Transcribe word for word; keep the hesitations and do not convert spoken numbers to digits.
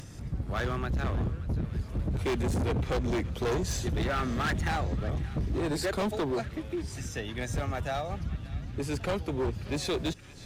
Why you on my towel? Okay, this is a public place. Yeah, but you're on my towel, bro. Yeah, this is comfortable. Just say, you gonna sit on my towel? This is comfortable. This show, this